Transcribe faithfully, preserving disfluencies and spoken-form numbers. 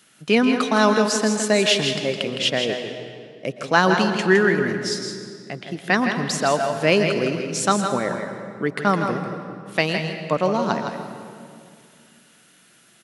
Dim cloud of sensation taking shape, a cloudy dreariness, and he found himself vaguely somewhere, recumbent, faint but alive.